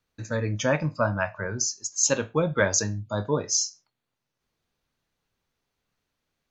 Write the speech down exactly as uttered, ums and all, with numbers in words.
with writing Dragonfly macros is the set up web browsing by voice.